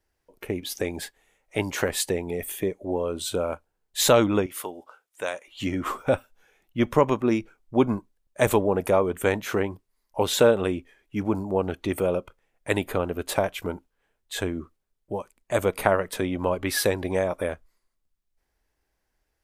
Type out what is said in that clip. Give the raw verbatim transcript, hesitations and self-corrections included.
keeps things interesting. If it was uh, so lethal that you you probably wouldn't ever want to go adventuring, or certainly you wouldn't want to develop any kind of attachment to whatever character you might be sending out there.